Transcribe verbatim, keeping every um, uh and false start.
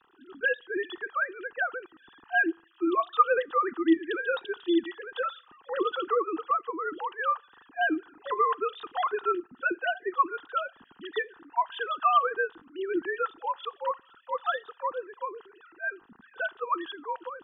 Let's say you can find the cabin. And lots of electronic goodies in it. It's easy to adjust. All the controls on the front from a remote here. And although the support isn't fantastic on this car, you can option a car with this even greater sport support or side support as they call it. And that's the one you should go for.